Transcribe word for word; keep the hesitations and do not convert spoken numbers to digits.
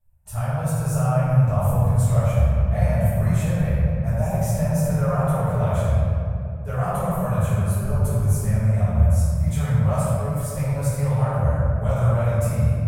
Timeless design and thoughtful construction, and free shipping, and that extends to their outdoor collection. Their outdoor furniture is built to withstand the elements, featuring rust-proof stainless steel hardware, weather-ready teak,